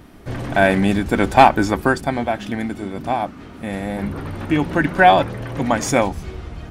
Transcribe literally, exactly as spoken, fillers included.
I made it to the top. This is the first time I've actually made it to the top, and feel pretty proud of myself.